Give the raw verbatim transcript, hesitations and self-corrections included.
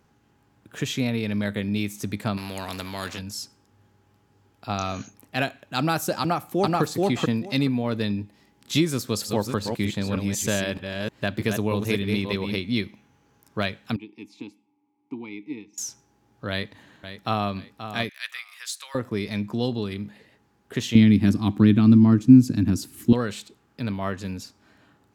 Christianity in America needs to become more on the margins. Um, and I, I'm not I'm not for I'm not persecution for per- any more than Jesus was for persecution when he said that because the world hated me, they will hate you. Right? I'm just, it's just the way it is. Right? Right. Um, I, I think historically and globally, Christianity has operated on the margins and has flourished in the margins